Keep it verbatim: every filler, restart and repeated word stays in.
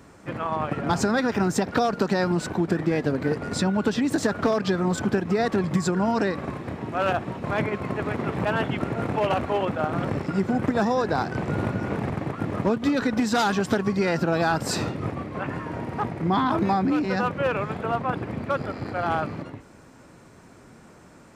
Che noia. Ma secondo me perché non si è accorto che è uno scooter dietro, perché se un motociclista si accorge di avere uno scooter dietro, il disonore... Guarda, ma che dite questo scana gli puppo la coda? Gli puppi la coda. Oddio che disagio starvi dietro, ragazzi. Mamma mia. Davvero, non ce la faccio, mi scoccio a superarlo.